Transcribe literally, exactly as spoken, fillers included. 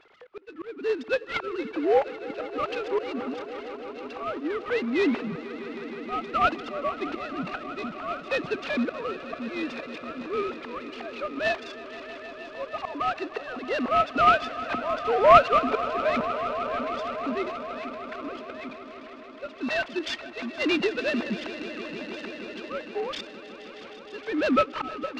Any dividend. Just remember,